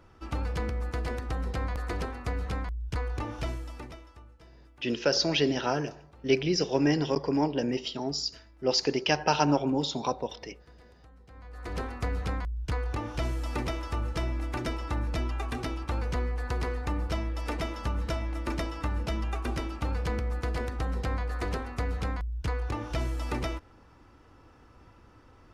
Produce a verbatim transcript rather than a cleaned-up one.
D'une façon générale, l'Église romaine recommande la méfiance lorsque des cas paranormaux sont rapportés.